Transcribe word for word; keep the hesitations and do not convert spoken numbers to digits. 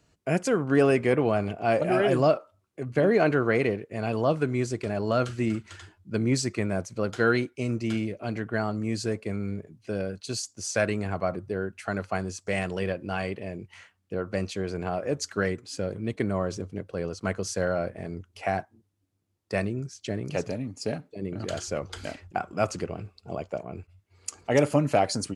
That's a really good one. I, I, I love very underrated, and I love the music, and I love the the music in that's like very indie underground music, and the just the setting. How about it? They're trying to find this band late at night and their adventures and how it's great. So Nick and Nora's Infinite Playlist, Michael Cera and Kat Dennings, Jennings, Kat Dennings, yeah, Dennings, yeah. yeah so yeah. yeah, that's a good one. I like that one. I got a fun fact since we